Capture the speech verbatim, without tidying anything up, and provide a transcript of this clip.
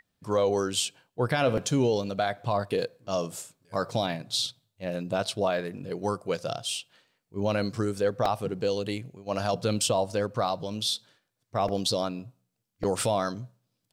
growers. We're kind of a tool in the back pocket of yeah. our clients, and that's why they, they work with us. We want to improve their profitability. We want to help them solve their problems, problems on your farm.